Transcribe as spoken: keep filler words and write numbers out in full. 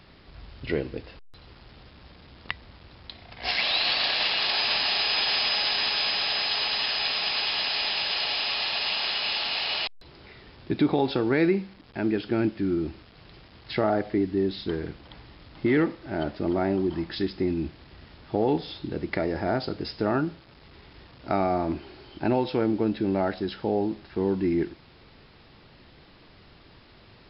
drill bit. The two holes are ready. I'm just going to try feed this uh, here uh, to align with the existing holes that the kayak has at the stern. Um, and also I'm going to enlarge this hole for the